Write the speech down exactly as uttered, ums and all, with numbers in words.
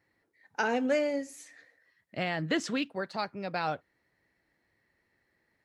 I'm Liz. And this week we're talking about